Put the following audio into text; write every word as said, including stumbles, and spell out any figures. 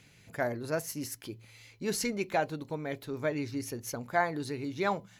Carlos Assis. E o Sindicato do Comércio Varejista de São Carlos e região